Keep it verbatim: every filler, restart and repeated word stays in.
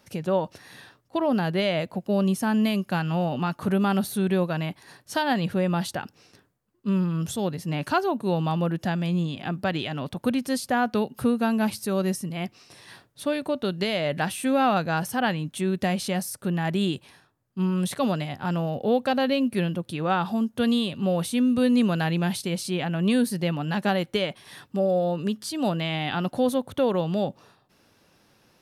けど、コロナでここに、さんねんかんの、まあ、車の数量がね、さらに増えました。うん、そうですね。家族を守るために、やっぱりあの独立した後、空間が必要ですね。そういうことで、ラッシュアワーがさらに渋滞しやすくなり、うん、しかもね、あの、大型連休の時は、本当にもう新聞にもなりましてし、あの、ニュースでも流れて、もう道もね、あの、高速道路も、